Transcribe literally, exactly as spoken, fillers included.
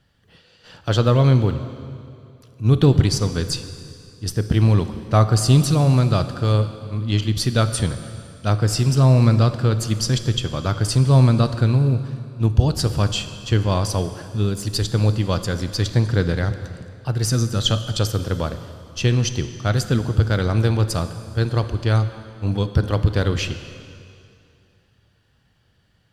Așadar, oameni buni, nu te opri să înveți. Este primul lucru. Dacă simți la un moment dat că ești lipsit de acțiune, dacă simți la un moment dat că îți lipsește ceva, dacă simți la un moment dat că nu, nu poți să faci ceva sau îți lipsește motivația, îți lipsește încrederea, adresează-ți așa, această întrebare. Ce nu știu? Care este lucrul pe care l-am de învățat pentru a putea, pentru a putea reuși?